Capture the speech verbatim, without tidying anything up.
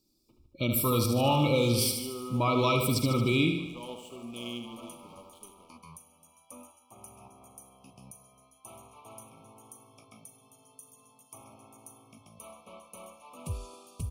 And for as long as my life is going to be,